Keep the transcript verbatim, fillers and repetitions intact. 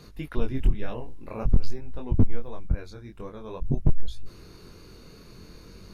L'article editorial representa l'opinió de l'empresa editora de la publicació.